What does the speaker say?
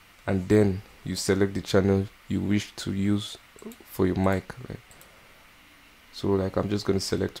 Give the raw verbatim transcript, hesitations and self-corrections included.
and then you select the channel you wish to use for your mic. Right? So like I'm just going to select